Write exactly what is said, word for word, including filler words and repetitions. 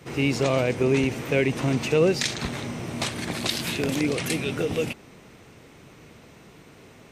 These are, I believe, thirty ton chillers. So let me go take a good look.